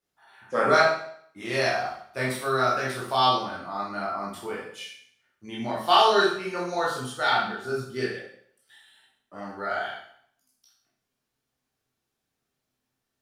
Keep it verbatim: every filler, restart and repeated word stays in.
Right. Yeah. Thanks for uh, thanks for following on uh, on Twitch. We need more followers. We need no more subscribers. Let's get it. All right.